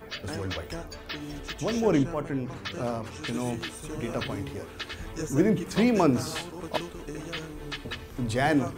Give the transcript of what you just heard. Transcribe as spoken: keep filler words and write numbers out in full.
worldwide. One more important, uh, you know, data point here. Within three months, Jan